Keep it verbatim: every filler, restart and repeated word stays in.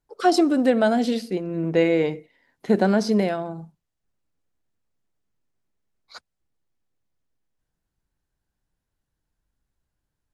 하신 분들만 하실 수 있는데 대단하시네요.